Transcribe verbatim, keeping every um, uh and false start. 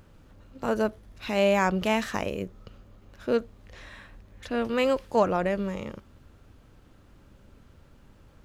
เราจะพยายามแก้ไขคือเธอไม่โกรธเราได้ไหม